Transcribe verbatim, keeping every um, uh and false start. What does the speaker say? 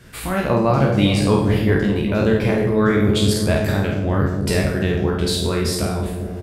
Find a lot of these over here in the other category, which is that kind of more decorative or display style